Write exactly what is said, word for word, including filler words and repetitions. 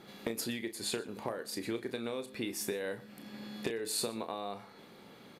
until you get to certain parts. If you look at the nose piece there, there's some uh,